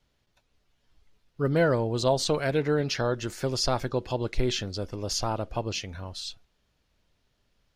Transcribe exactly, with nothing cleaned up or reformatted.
Romero was also editor-in-charge of philosophical publications at the Losada publishing house.